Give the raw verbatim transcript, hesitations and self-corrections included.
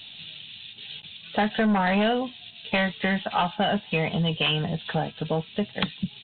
Doctor Mario characters also appear in the game as collectible stickers.